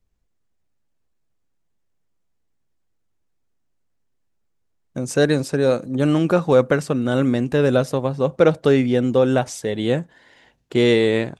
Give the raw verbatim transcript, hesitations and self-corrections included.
En serio, en serio, yo nunca jugué personalmente The Last of Us dos, pero estoy viendo la serie que